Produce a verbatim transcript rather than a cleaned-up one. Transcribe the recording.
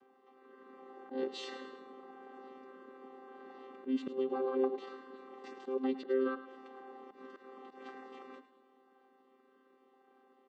It's reasonably well oiled for my material.